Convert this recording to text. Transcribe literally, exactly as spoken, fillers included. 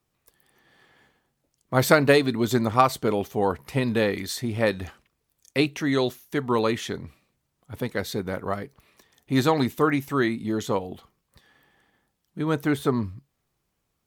My son David was in the hospital for ten days. He had atrial fibrillation. I think I said that right. He is only thirty-three years old. We went through some